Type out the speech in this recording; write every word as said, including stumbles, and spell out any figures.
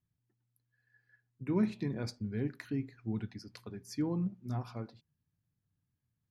Durch den Ersten Weltkrieg wurde diese Tradition nachhaltig